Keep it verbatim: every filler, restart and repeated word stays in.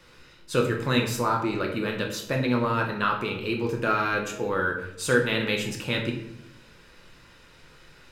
So if you're playing sloppy, like you end up spending a lot and not being able to dodge, or certain animations can't be